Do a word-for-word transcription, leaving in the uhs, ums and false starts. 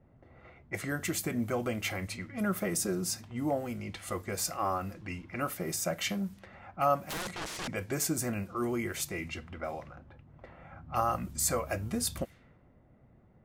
If you're interested in building QIIME two interfaces, you only need to focus on the interface section. Um, and you can see that this is in an earlier stage of development. Um, so at this point,